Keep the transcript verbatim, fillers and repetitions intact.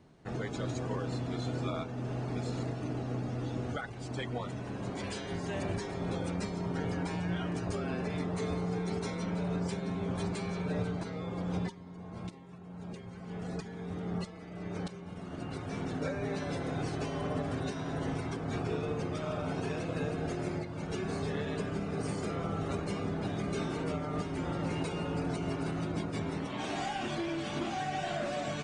Play just chorus. This is uh, this is practice. Take one.